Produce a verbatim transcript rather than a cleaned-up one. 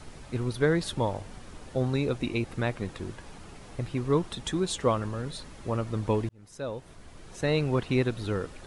It was very small, only of the eighth magnitude, and he wrote to two astronomers, one of them Bode himself, saying what he had observed.